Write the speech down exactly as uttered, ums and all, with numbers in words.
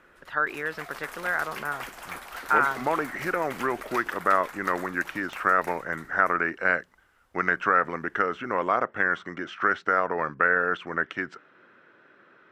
with her ears in particular, I don't know. Well, um, Monique, hit on real quick about, you know, when your kids travel and how do they act when they're traveling, because, you know, a lot of parents can get stressed out or embarrassed when their kids